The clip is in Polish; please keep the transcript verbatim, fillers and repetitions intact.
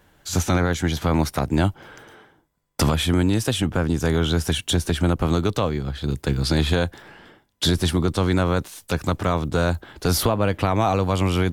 Zastanawialiśmy się z Pawłem ostatnio, to właśnie my nie jesteśmy pewni tego, że jesteś, czy jesteśmy na pewno gotowi właśnie do tego. W sensie, czy jesteśmy gotowi nawet tak naprawdę... To jest słaba reklama, ale uważam, że